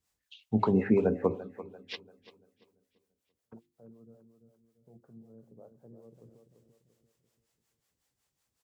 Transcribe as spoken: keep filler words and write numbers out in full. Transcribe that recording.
ممكن يفيد الفل. حلو ده، ممكن تبعتها لي برضه.